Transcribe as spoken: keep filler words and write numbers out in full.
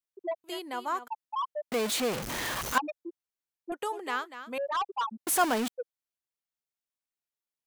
તે નવા કરે છે અને કુટુંબના મેળાવડાનો સમય